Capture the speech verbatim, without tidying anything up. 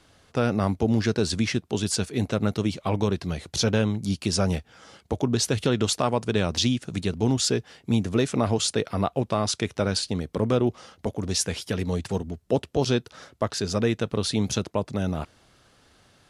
nám pomůžete zvýšit pozice v internetových algoritmech. Předem díky za ně. Pokud byste chtěli dostávat videa dřív, vidět bonusy, mít vliv na hosty a na otázky, které s nimi proberu, pokud byste chtěli moji tvorbu podpořit, pak si zadejte prosím předplatné na